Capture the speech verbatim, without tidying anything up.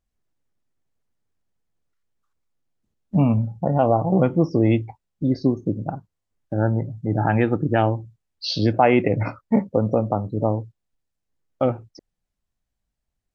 嗯，还好吧，我们是属于艺术型的，可能你你的行业是比较时代一点的，真正帮助到呃